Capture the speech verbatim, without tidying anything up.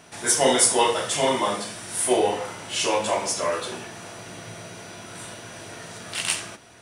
This poem is called Atonement for Sean Thomas Doherty.